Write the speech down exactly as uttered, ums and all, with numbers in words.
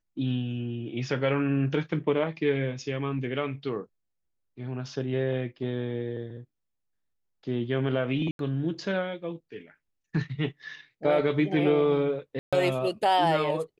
y, y sacaron tres temporadas que se llaman The Grand Tour. Es una serie que, que yo me la vi con mucha cautela. Cada Oh, capítulo lo era disfrutaba una y así. hora.